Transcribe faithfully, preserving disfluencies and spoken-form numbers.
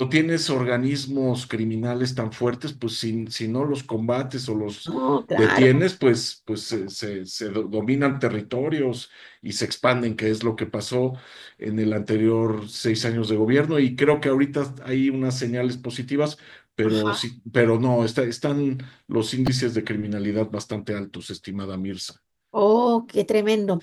no tienes organismos criminales tan fuertes, pues si, si no los combates o los no, claro. detienes, pues, pues se, se, se dominan territorios y se expanden, que es lo que pasó en el anterior seis años de gobierno, y creo que ahorita hay unas señales positivas, pero, sí, pero no, está, están los índices de criminalidad bastante altos, estimada Mirza. Oh, qué tremendo.